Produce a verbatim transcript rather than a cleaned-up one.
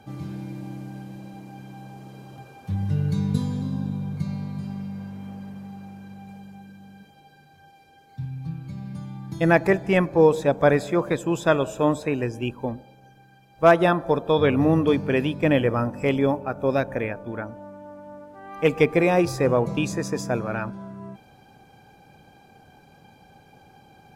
En aquel tiempo se apareció Jesús a los once y les dijo: Vayan por todo el mundo y prediquen el Evangelio a toda criatura. El que crea y se bautice se salvará,